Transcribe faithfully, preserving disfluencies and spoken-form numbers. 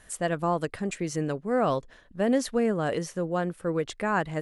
that of all the countries in the world, Venezuela is the one for which God has